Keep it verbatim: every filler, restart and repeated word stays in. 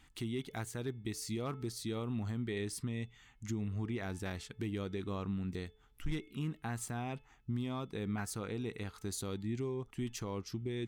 که یک اثر بسیار بسیار مهم به اسم جمهوری ازش به یادگار مونده. توی این اثر میاد مسائل اقتصادی رو توی چارچوب